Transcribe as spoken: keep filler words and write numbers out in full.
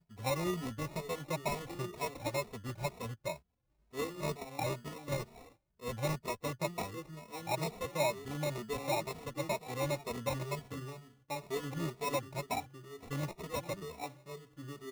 ঘরেই নির্দেশাকাঙ্ক্ষা পাওয়া শিক্ষা ধারা সুবিধা সহিত ଏଭଳି ପ୍ରକଳ୍ପ ପାଇଁ ଆବଶ୍ୟକ ଅଗ୍ରୀମ ନିର୍ଦ୍ଦେଶ ଆବଶ୍ୟକତା ପୂରଣ କରିବା ନିମନ୍ତେ ଏହି ଉପଲବ୍ଧତା ସୁନିଶ୍ଚିତ କରିବ।